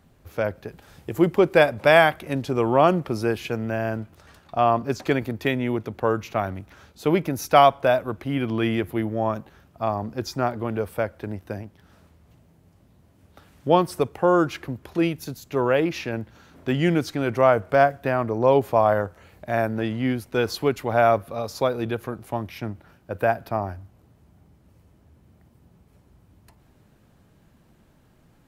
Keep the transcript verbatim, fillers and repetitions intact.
affect it. If we put that back into the run position, then um, it's going to continue with the purge timing. So we can stop that repeatedly if we want. Um, it's not going to affect anything. Once the purge completes its duration, the unit's going to drive back down to low fire, and the, use, the switch will have a slightly different function at that time.